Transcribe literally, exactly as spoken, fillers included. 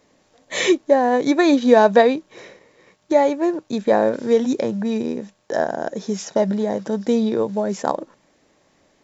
ya even if you are very ya even if you are really angry with uh his family I don't think you will voice out